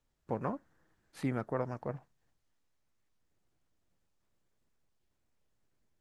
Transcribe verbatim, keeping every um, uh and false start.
¿no? Sí, me acuerdo, me acuerdo.